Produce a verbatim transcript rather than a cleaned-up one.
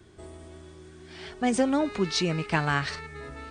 Mas eu não podia me calar.